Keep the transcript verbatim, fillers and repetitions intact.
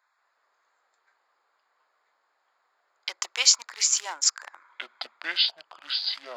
Это песня крестьянская. Это песня крестьянская.